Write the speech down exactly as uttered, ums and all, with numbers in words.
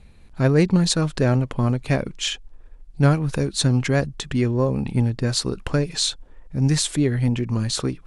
I laid myself down upon a couch, not without some dread to be alone in a desolate place, and this fear hindered my sleep.